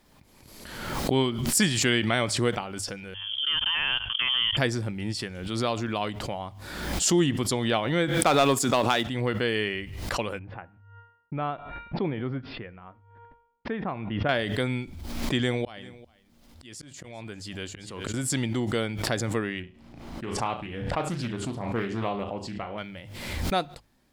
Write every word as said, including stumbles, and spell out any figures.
我自己觉得也蛮有机会打得成的。态势很明显的，就是要去捞一团，输赢不重要，因为大家都知道他一定会被烤得很惨。那重点就是钱啊！这一场比赛跟 Dillian Whyte 也是拳王等级的选手，可是知名度跟 Tyson Fury 有差别，他自己的出场费也是捞了好几百万美。那